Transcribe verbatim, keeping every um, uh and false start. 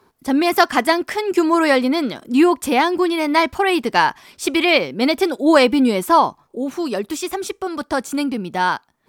전미에서 가장 큰 규모로 열리는 뉴욕 제향군인의 날 퍼레이드가 십일일 맨해튼 오 애비뉴에서 오후 열두 시 삼십 분부터 진행됩니다.